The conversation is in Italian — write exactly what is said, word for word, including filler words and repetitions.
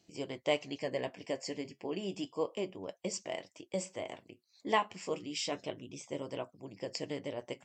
visione tecnica dell'applicazione di Politico e due esperti esterni. L'app fornisce anche al Ministero della Comunicazione e della Tecnologia